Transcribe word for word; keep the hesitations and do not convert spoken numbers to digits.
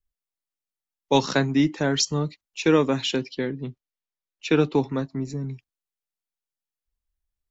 با خنده‌ای ترسناک چرا وحشت کردیم؟ چرا تهمت می زنی؟